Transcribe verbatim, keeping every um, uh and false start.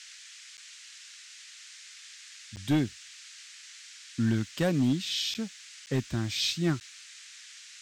deux. Le caniche est un chien.